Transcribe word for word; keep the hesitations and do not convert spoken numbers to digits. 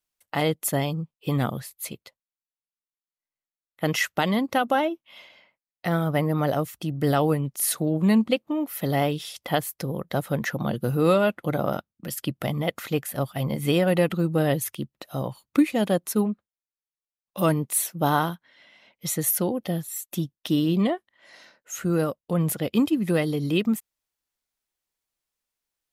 Altsein hinauszieht. Ganz spannend dabei, äh, wenn wir mal auf die blauen Zonen blicken, vielleicht hast du davon schon mal gehört oder es gibt bei Netflix auch eine Serie darüber, es gibt auch Bücher dazu. Und zwar ist es so, dass die Gene für unsere individuelle Lebens